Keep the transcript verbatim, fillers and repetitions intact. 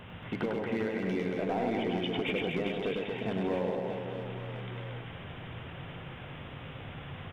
You go up here and you, and I usually just push up against it and roll.